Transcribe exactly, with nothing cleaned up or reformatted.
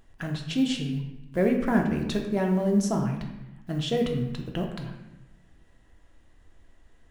and Chi-Chi very proudly took the animal inside and showed him to the doctor.